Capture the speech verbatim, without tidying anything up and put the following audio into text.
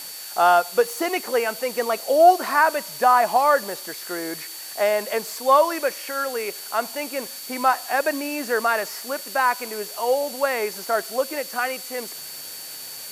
Uh, but cynically, I'm thinking like old habits die hard, Mister Scrooge. And and slowly but surely, I'm thinking he might Ebenezer might have slipped back into his old ways and starts looking at Tiny Tim's